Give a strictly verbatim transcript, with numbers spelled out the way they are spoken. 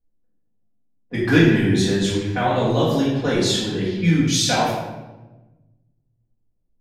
The good news is we found a lovely place with a huge south